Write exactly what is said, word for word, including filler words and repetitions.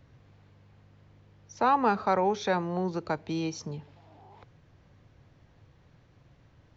самая хорошая музыка песни